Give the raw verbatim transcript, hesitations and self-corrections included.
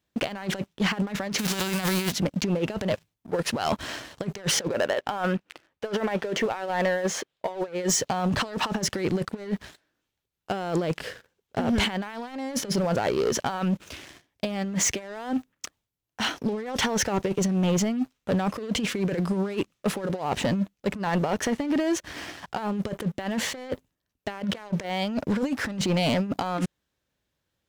and I've like had my friends who literally never used to do makeup, and it works well. Like they're so good at it. Um, those are my go-to eyeliners always. Um, ColourPop has great liquid, uh, like uh, mm-hmm. pen eyeliners. Those are the ones I use. Um, and mascara. L'Oreal Telescopic is amazing, but not cruelty free, but a great affordable option. Like nine bucks, I think it is. Um, but the Benefit Bad Gal Bang, really cringy name. Um,